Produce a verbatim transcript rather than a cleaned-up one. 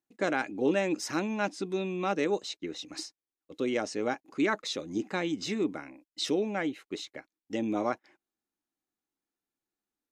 からごねんさんがつぶんまでを支給します。お問い合わせは区役所にかいじゅうばん障害福祉課、電話は